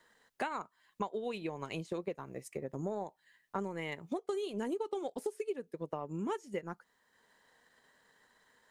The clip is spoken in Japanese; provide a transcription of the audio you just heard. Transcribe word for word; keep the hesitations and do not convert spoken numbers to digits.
が、まあ、多いような印象を受けたんですけれども、あのね、本当に何事も遅すぎるってことはマジでなく